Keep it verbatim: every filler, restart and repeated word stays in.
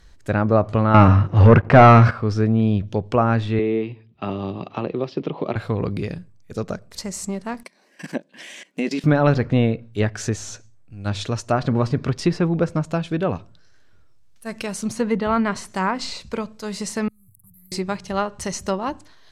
která byla plná horka, chození po pláži, ale i vlastně trochu archeologie. Je to tak? Přesně tak. Nejdřív mi ale řekni, jak jsi našla stáž, nebo vlastně proč jsi se vůbec na stáž vydala? Tak já jsem se vydala na stáž, protože jsem živa chtěla cestovat